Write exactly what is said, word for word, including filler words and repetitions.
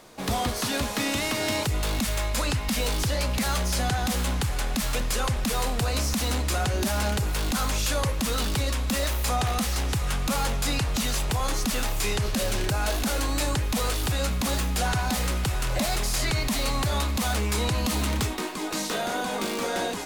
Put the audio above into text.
Want to be, we can take our time, but don't go wasting my life. I'm sure we'll get there fast. Body just wants to feel alive. A new world filled with life, exceeding all my needs. Summer